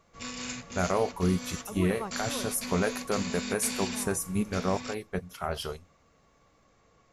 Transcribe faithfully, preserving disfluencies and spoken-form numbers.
La rokoj ĉi tie kaŝas kolekton de preskaŭ ses mil rokaj pentraĵoj.